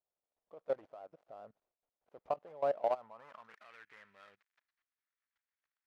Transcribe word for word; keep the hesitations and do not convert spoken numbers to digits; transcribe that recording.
Go thirty-five this time. They're punting away all our money on the other game mode.